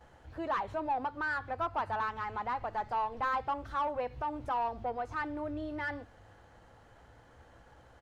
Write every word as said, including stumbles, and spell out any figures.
คือหลายชั่วโมงมากๆแล้วก็กว่าจะลางานมาได้กว่าจะจองได้ต้องเข้าเว็บต้องจองโปรโมชั่นนู่นนี่นั่น